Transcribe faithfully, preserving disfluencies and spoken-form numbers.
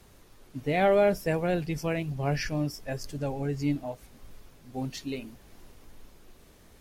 There were several differing versions as to the origin of buntling.